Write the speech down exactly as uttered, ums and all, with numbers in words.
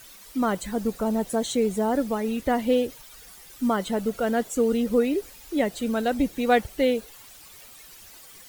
माझ्या दुकानाचा शेजार वाईट आहे. माझ्या दुकानात चोरी होईल याची मला भीती वाटते.